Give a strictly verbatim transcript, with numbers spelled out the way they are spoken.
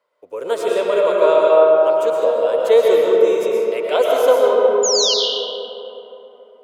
खबर नाशिल्लें मरे म्हाका आमच्या दोगांचेय जल्म दीस एकाच दिसा म्हूण.